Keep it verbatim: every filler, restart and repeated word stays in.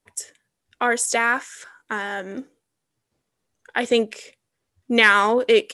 our staff. Um, I think now it